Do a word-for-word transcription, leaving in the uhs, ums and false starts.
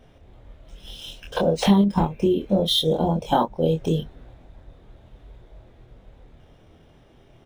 可参考第二十二条规定。